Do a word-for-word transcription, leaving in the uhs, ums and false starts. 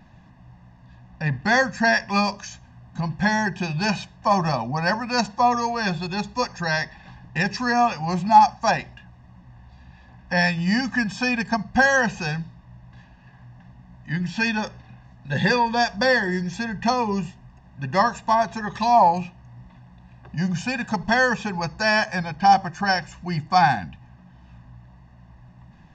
a bear track looks compared to this photo. Whatever this photo is of this foot track, it's real, it was not faked. And you can see the comparison. You can see the, the heel of that bear, you can see the toes, the dark spots of the claws. You can see the comparison with that and the type of tracks we find.